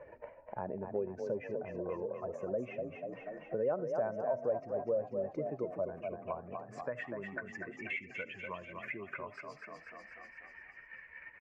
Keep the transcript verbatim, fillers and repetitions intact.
and in avoiding social and rural isolation. But they understand that operators are working in a difficult financial climate, especially when you consider issues such as rising fuel costs.